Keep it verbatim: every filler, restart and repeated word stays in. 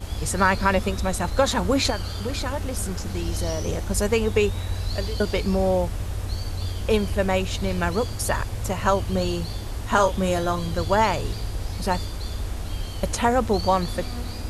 And I kind of think to myself, gosh, I wish I'd, wish I'd listened to these earlier, because I think it would be a little bit more information in my rucksack to help me help me along the way. Because I've a terrible one for